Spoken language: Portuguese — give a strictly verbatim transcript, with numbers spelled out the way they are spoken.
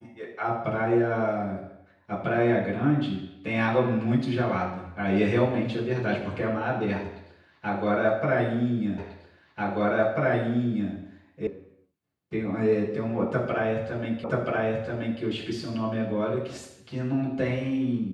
A praia, a Praia Grande tem água muito gelada. Aí é realmente é verdade, porque é mar aberto. Agora a prainha, agora a prainha, é, tem, é, tem uma outra praia também, que outra praia também que eu esqueci o nome agora, que, que não tem